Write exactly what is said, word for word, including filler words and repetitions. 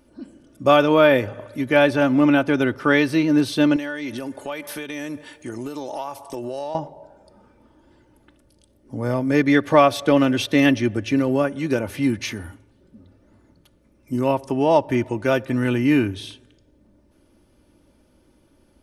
By the way, you guys have women out there that are crazy in this seminary. You don't quite fit in. You're a little off the wall. Well, maybe your profs don't understand you, but you know what? You got a future. You off the wall people God can really use.